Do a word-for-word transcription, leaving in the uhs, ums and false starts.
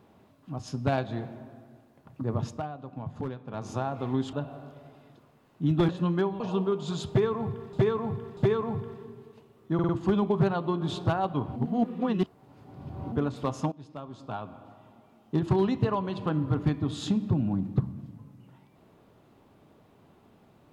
Uma cidade devastada, com a folha atrasada, luz... E no meu, no meu desespero, pero, pero, eu, eu fui no governador do estado, pela situação que estava o estado. Ele falou literalmente para mim: prefeito, eu sinto muito.